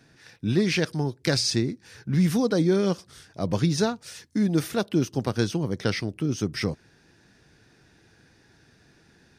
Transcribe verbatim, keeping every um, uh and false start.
légèrement cassée, lui vaut d'ailleurs, à Brisa, une flatteuse comparaison avec la chanteuse Björk.